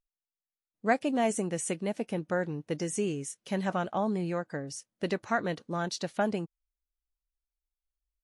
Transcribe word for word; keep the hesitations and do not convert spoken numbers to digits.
Recognizing the significant burden the disease can have on all New Yorkers, the department launched a funding